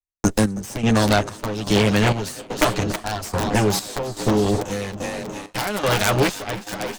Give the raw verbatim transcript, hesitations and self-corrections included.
and singing all that before the game, and it was fucking awesome. It was so cool, and, and kind of like I wish I, I